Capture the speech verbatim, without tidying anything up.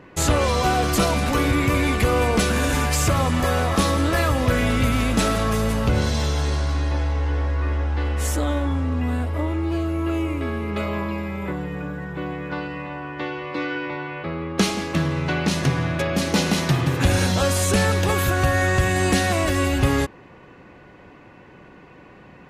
So out of we go, somewhere only we know. Somewhere only we know. A simple